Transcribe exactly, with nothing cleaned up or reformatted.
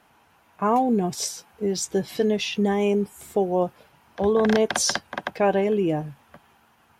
Aunos is the Finnish name for Olonets Karelia.